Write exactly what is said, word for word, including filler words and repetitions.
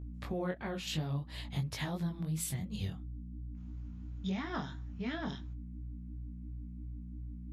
support our show and tell them we sent you. Yeah, yeah.